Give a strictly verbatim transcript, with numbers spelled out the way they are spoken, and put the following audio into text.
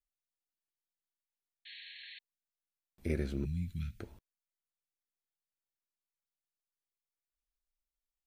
Eres muy guapo.